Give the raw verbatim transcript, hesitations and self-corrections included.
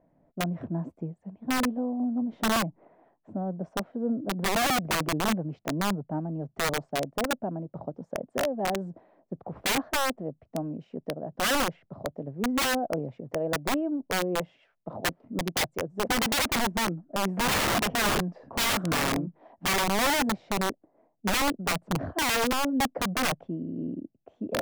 לא נכנסתי, זה נראה לי לא, לא משנה. זאת אומרת, בסוף זה, הדברים מתגלגלים ומשתנים, ופעם אני יותר עושה את זה, ופעם אני פחות עושה את זה, ואז זה תקופה אחת, ופתאום יש יותר תיאטרון, יש פחות טלוויזיה, או יש יותר ילדים, או יש פחות מדיטציות. זה פחות האזון, האזון כל הזמן. והעניין הזה של לא בעצמך, לא לקבע, כי, כי